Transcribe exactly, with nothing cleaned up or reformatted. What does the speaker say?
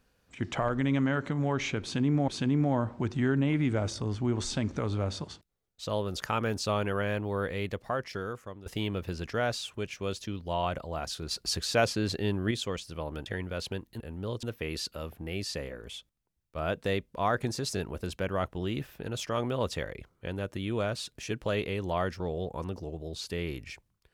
If you're targeting American warships anymore, anymore with your Navy vessels, we will sink those vessels. Sullivan's comments on Iran were a departure from the theme of his address, which was to laud Alaska's successes in resource development, investment, and military in the face of naysayers. But they are consistent with his bedrock belief in a strong military and that the U S should play a large role on the global stage.